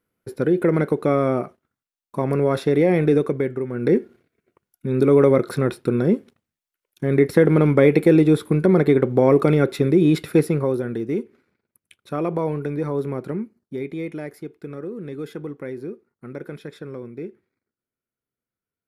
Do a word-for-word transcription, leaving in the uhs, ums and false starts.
చేస్తారు. ఇక్కడ మనకు ఒక కామన్ వాష్ ఏరియా అండ్ ఇది ఒక బెడ్రూమ్ అండి. ఇందులో కూడా వర్క్స్ నడుస్తున్నాయి. అండ్ ఇటు సైడ్ మనం బయటికి వెళ్ళి చూసుకుంటే మనకి ఇక్కడ బాల్కనీ వచ్చింది. ఈస్ట్ ఫేసింగ్ హౌస్ అండి ఇది. చాలా బాగుంటుంది హౌస్ మాత్రం. ఎయిటీ ఎయిట్ ల్యాక్స్ చెప్తున్నారు, నెగోషియబుల్ ప్రైస్, అండర్ కన్స్ట్రక్షన్లో ఉంది.